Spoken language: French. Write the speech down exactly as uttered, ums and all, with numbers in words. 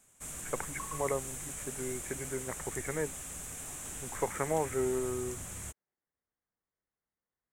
Après, du coup, moi, là, mon but, c'est de, c'est de devenir professionnel. Donc, forcément, je...